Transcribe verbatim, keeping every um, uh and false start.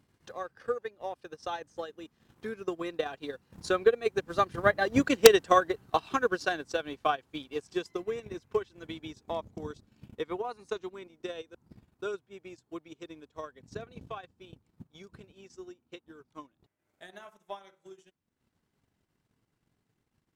are curving off to the side slightly due to the wind out here. So I'm going to make the presumption right now you can hit a target one hundred percent at seventy-five feet. It's just the wind is pushing the B Bs off course. If it wasn't such a windy day, those B Bs would be hitting the target. seventy-five feet, you can easily hit your opponent. And now for the final conclusion.